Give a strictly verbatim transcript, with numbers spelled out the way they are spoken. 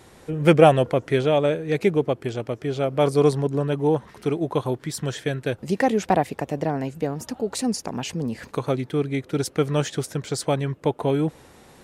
Wybrano papieża, ale jakiego papieża? Papieża bardzo rozmodlonego, który ukochał Pismo Święte. Wikariusz parafii katedralnej w Białymstoku, ksiądz Tomasz Mnich. Kocha liturgię, który z pewnością z tym przesłaniem pokoju